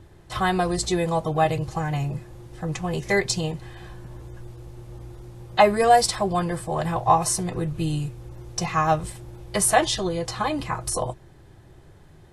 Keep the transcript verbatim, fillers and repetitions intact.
time I was doing all the wedding planning from twenty thirteen, I realized how wonderful and how awesome it would be to have essentially a time capsule.